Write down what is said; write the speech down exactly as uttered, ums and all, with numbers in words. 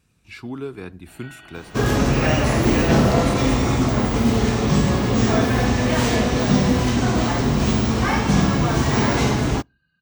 Die Schule werden die Fünftklässler.